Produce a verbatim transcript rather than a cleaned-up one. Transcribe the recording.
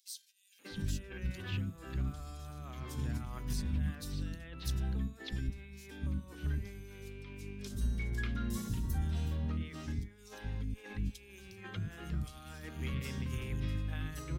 Spiritual calm down and set God's people free. If you believe and I believe and